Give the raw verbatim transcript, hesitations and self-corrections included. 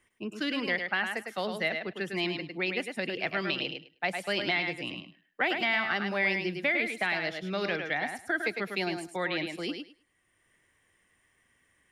including their classic full zip, which was named the greatest hoodie ever made by Slate magazine. Right now, I'm wearing the very stylish Moto dress, perfect for feeling sporty and sleek.